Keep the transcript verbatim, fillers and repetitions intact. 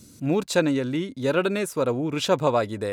ಮೂರ್ಛನೆಯಲ್ಲಿ ಎರಡನೇ ಸ್ವರವು ಋಷಭವಾಗಿದೆ.